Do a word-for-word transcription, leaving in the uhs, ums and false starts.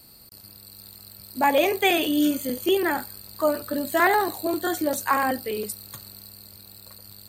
Valente y Cecina cruzaron juntos los Alpes.